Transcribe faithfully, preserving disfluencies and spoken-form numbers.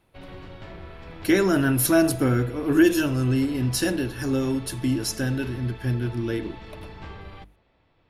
Galen and Flansburgh originally intended Hello to be a standard independent label.